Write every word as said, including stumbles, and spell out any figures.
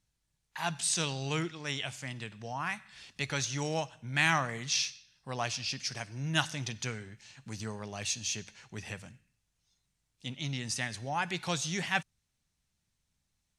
Absolutely offended. Why? Because your marriage relationship should have nothing to do with your relationship with heaven. In Indian standards. Why? Because you have